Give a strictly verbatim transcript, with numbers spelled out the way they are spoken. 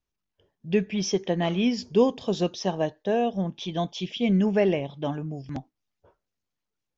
Depuis cette analyse, d'autres observateurs ont identifié une nouvelle ère dans le mouvement.